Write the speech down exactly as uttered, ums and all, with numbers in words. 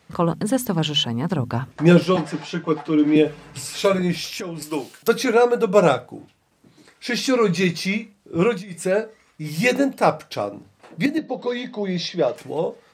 ze Stowarzyszenia Droga. Miażdżący przykład, który mnie szalenie ściął z nóg. Docieramy do baraku. Sześcioro dzieci, rodzice, jeden tapczan. W jednym pokoiku jest światło,